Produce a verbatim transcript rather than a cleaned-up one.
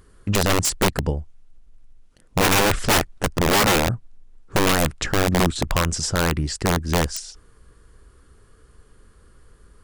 It is unspeakable. When I reflect that the warrior, who I have turned loose upon society, still exists,